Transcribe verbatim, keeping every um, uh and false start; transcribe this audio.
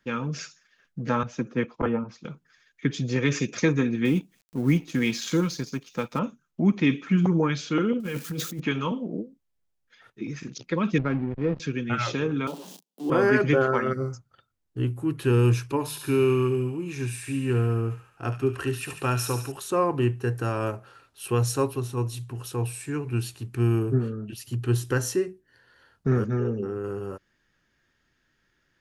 confiance dans cette euh, croyance-là. Est-ce que tu dirais c'est très élevé? Oui, tu es sûr, c'est ça qui t'attend? Ou tu es plus ou moins sûr, mais plus oui que non? Ou... Comment tu évaluerais sur une échelle là, ton Ouais, degré de ben, croyance? écoute, euh, je pense que oui, je suis euh, à peu près sûr, pas à cent pour cent, mais peut-être à soixante, soixante-dix pour cent sûr de ce qui peut, Hmm, de ce qui peut se passer. Euh, mhm. euh,